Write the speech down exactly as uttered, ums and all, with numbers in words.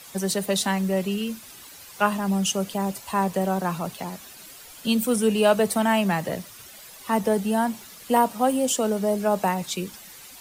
آموزش فشنگداری، قهرمان شوکت پرده را رها کرد. این فضولیا به تو نیامده. حدادیان لبهای شلوول را برچید.